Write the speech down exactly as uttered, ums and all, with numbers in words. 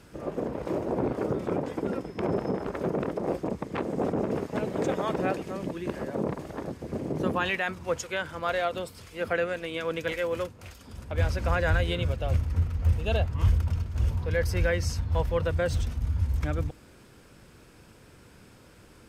हाँ था तो था, मैं भूल ही गया यार। तो फाइनली डैम पे पहुँच चुके हैं। हमारे यार दोस्त ये खड़े हुए नहीं है, वो निकल के वो लोग। अब यहाँ से कहाँ जाना है ये नहीं पता, इधर है। तो let's see guys, hope for the best. यहाँ पे